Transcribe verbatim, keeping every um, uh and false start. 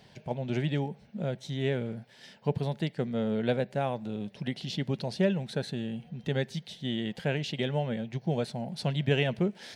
pardon, de jeux vidéo euh, qui est euh, représenté comme euh, l'avatar de tous les clichés potentiels. Donc ça, c'est une thématique qui est très riche également, mais euh, du coup, on va s'en, s'en libérer un peu.